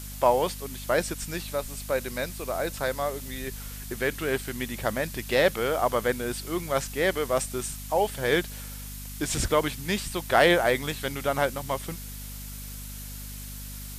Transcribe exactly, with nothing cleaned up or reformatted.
baust, und ich weiß jetzt nicht, was es bei Demenz oder Alzheimer irgendwie eventuell für Medikamente gäbe, aber wenn es irgendwas gäbe, was das aufhält, ist es, glaube ich, nicht so geil eigentlich, wenn du dann halt nochmal fünf